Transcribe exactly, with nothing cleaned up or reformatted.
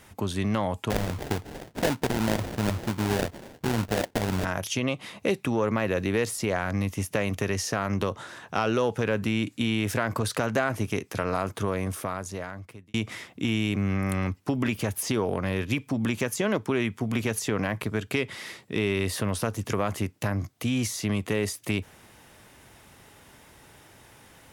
così noto, sempre rimesso una figura sempre ai margini, e tu ormai da diversi anni ti stai interessando all'opera di i Franco Scaldati, che tra l'altro è in fase anche di i, mh, pubblicazione, ripubblicazione oppure di pubblicazione, anche perché eh, sono stati trovati tantissimi testi